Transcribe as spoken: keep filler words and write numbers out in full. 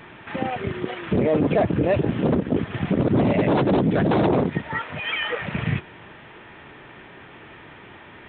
Again, tracking it. Yeah, tracking it.